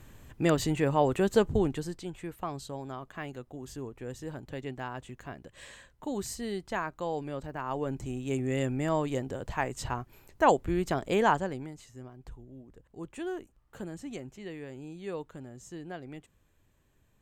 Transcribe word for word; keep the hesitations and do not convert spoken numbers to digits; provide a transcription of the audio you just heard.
没有兴趣的话，我觉得这部你就是进去放松，然后看一个故事，我觉得是很推荐大家去看的。故事架构没有太大的问题，演员也没有演得太差，但我必须讲 Ella 在里面其实蛮突兀的，我觉得可能是演技的原因，又有可能是那里面